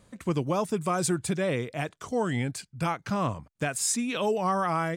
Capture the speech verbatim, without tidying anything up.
With a wealth advisor today at Corient dot com. That's C O R I